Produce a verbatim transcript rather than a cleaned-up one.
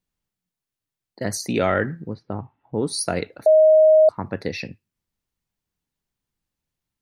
Desiard was the host site of the competition.